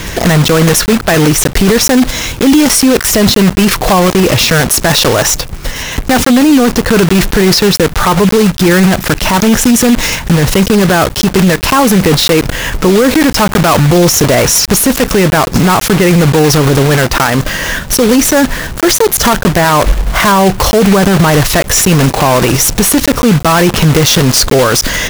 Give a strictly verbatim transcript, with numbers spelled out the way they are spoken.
and I'm joined this week by Lisa Peterson, Indy S U Extension Beef Quality Assurance Specialist. Now, for many North Dakota beef producers, they're probably gearing up for calving season, and they're thinking about keeping their cows in good shape, but we're here to talk about bulls today, specifically about not forgetting the bulls over the winter time. So, Lisa, first let's talk about how cold weather might affect semen quality, specifically body condition scores.